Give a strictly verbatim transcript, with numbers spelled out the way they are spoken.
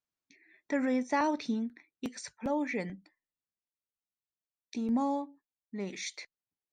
The resulting explosion demolished